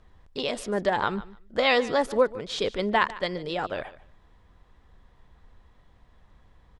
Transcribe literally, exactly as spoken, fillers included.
Yes, madame. There is less workmanship in that than in the other.